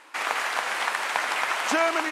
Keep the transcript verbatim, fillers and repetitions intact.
Germany